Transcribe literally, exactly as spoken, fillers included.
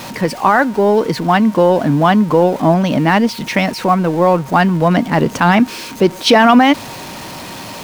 because our goal is one goal and one goal only, and that is to transform the world one woman at a time. But gentlemen,